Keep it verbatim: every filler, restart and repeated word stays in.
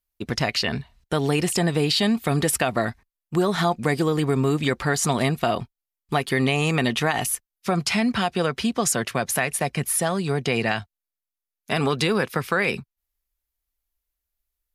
protection. The latest innovation from Discover will help regularly remove your personal info, like your name and address, from ten popular people search websites that could sell your data. And we'll do it for free.